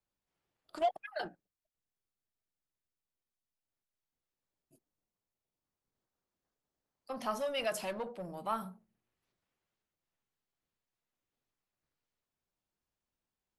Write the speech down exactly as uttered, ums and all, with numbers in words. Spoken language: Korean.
그러면 그럼 다솜이가 잘못 본 거다?